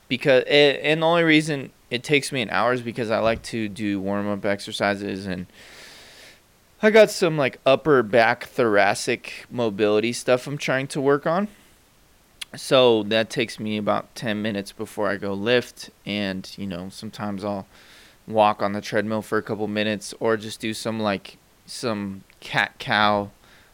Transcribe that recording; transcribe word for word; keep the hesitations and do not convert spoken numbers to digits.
because it, and the only reason it takes me an hour is because I like to do warm-up exercises, and I got some like upper back thoracic mobility stuff I'm trying to work on. So that takes me about ten minutes before I go lift, and you know, sometimes I'll walk on the treadmill for a couple minutes or just do some like some cat-cow